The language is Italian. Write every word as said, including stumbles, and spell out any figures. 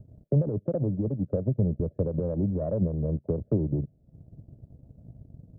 una lettera vuol dire di cose che mi piacerebbe realizzare nel, nel corso di